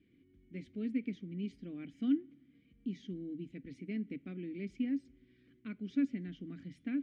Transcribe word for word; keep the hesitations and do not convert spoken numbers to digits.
después de que su ministro Garzón y su vicepresidente Pablo Iglesias acusasen a Su Majestad